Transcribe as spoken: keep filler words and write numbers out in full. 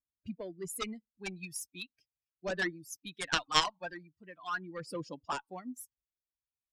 people listen when you speak, whether you speak it out loud, whether you put it on your social platforms.